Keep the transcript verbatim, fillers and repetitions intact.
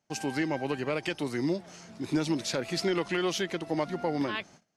του Δήμου από εδώ και πέρα και του Δήμου, με την αίσθηση ότι εξ αρχής είναι η ολοκλήρωση και του κομματιού Παγωμένου.